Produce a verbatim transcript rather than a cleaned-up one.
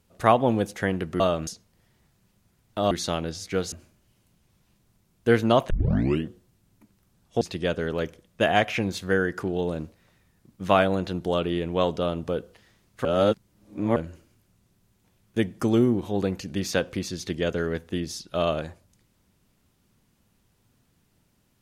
problem with Train to Busan, uh, Busan is just there's nothing holds together. Like the action's very cool and violent and bloody and well done, but uh, more, the glue holding to these set pieces together with these uh,